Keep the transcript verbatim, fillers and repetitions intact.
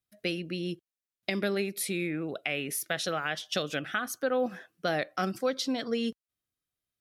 baby Emberly to a specialized children's hospital, but unfortunately,